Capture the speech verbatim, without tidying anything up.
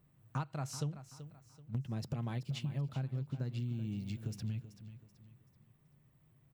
atração, muito mais para marketing, é o cara que vai cuidar de, de customer